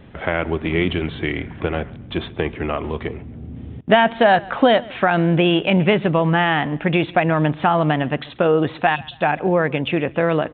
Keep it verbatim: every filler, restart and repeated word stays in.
had with the agency, then I just think you're not looking. That's a clip from The Invisible Man, produced by Norman Solomon of exposed facts dot org and Judith Ehrlich.